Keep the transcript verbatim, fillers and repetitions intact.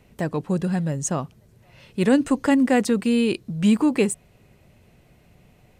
다고 보도하면서 이런 북한 가족이 미국에